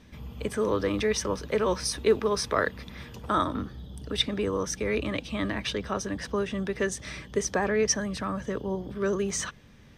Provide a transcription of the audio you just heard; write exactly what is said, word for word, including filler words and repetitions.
it's a little dangerous. It'll, it'll it will spark, um, which can be a little scary, and it can actually cause an explosion because this battery, if something's wrong with it, will release